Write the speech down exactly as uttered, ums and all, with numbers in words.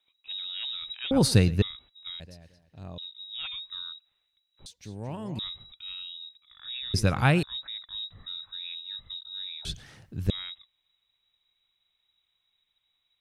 I will say that uh, strong is that I